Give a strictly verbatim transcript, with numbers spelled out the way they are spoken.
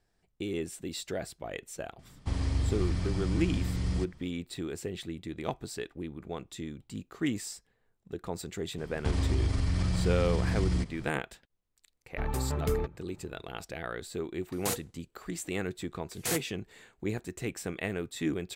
is the stress by itself. So the relief would be to essentially do the opposite. We would want to decrease the concentration of N O two. So how would we do that? Okay, I just snuck and deleted that last arrow. So if we want to decrease the N O two concentration, we have to take some N O two and